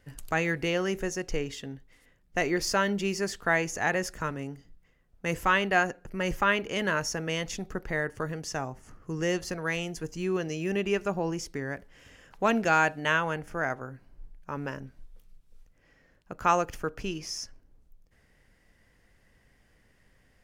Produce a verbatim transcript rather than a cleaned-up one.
by your daily visitation, that your Son, Jesus Christ, at his coming, may find, us, may find in us a mansion prepared for himself, who lives and reigns with you in the unity of the Holy Spirit, one God, now and forever. Amen. A Collect for Peace.